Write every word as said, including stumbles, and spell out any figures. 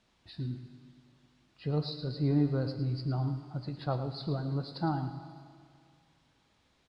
See, just as the universe needs none as it travels through endless time.